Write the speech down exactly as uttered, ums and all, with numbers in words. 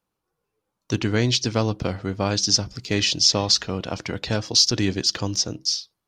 The deranged developer revised his application source code after a careful study of its contents.